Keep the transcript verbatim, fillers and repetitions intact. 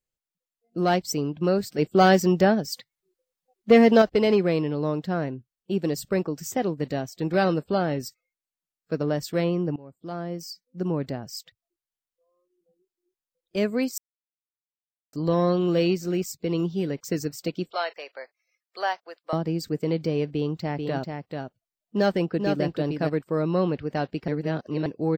Life seemed mostly flies and dust. There had not been any rain in a long time, even a sprinkle to settle the dust and drown the flies. For the less rain, the more flies, the more dust. Every long, lazily spinning helixes of sticky flypaper, black with bodies within a day of being tacked, being up. tacked up. Nothing could Nothing be left could uncovered be for a moment without becoming or